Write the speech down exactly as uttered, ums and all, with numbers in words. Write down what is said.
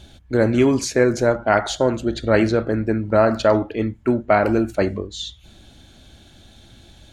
Granule cells have axons which rise up and then branch out in two parallel fibers.